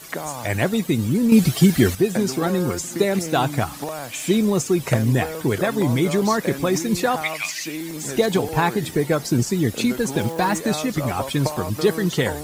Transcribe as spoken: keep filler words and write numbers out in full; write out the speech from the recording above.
God. And everything you need to keep your business running with Stamps dot com. Seamlessly connect with every major marketplace and shopping. Schedule package pickups and see your cheapest and fastest shipping options from different carriers.